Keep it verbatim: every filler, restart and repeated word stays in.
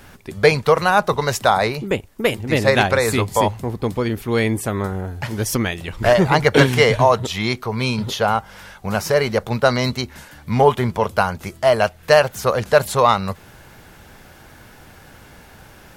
Bentornato, come stai? Bene, bene, Ti bene, sei dai, ripreso sì, un po'? Sì, ho avuto un po' di influenza, ma adesso meglio. Eh, anche perché oggi comincia una serie di appuntamenti molto importanti. È, la terzo, è il terzo anno